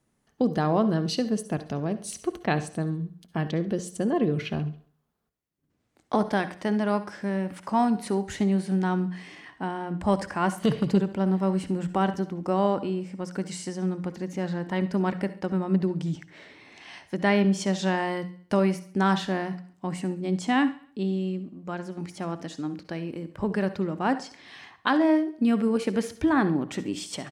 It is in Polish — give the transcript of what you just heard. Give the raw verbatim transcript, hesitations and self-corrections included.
Udało nam się wystartować z podcastem Agile bez scenariusza. O tak, ten rok w końcu przyniósł nam podcast, który planowałyśmy już bardzo długo i chyba zgodzisz się ze mną, Patrycja, że time to market to my mamy długi. Wydaje mi się, że to jest nasze osiągnięcie i bardzo bym chciała też nam tutaj pogratulować, ale nie obyło się bez planu oczywiście.